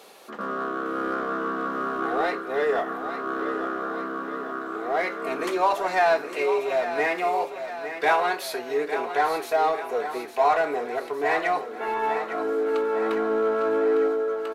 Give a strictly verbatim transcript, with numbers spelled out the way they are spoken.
Alright, there you are. Alright, and then you also have a uh, manual balance, so you can balance out the, the bottom and the upper manual.